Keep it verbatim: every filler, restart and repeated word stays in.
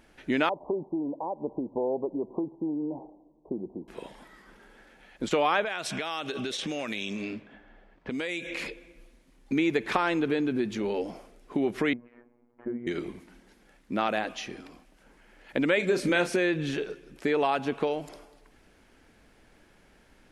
You're not preaching at the people, but you're preaching to the people. And so I've asked God this morning to make me the kind of individual who will preach to you, not at you. And to make this message theological,